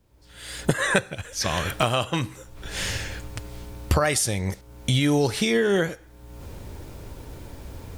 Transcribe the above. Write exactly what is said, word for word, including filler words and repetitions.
Solid. Um, pricing. You will hear